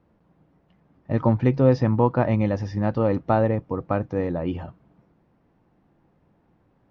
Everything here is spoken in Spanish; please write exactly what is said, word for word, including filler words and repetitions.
El conflicto desemboca en el asesinato del padre por parte de la hija.